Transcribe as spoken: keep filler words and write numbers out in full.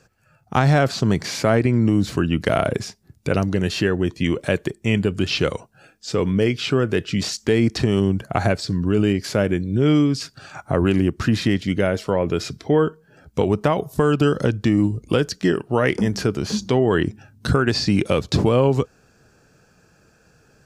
I have some exciting news for you guys that I'm going to share with you at the end of the show. So make sure that you stay tuned. I have some really exciting news. I really appreciate you guys for all the support. But without further ado, let's get right into the story, courtesy of twelve.